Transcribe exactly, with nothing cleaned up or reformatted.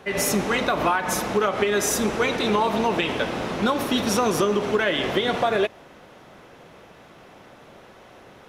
É de cinquenta watts por apenas cinquenta e nove reais e noventa centavos. Não fique zanzando por aí. Venha para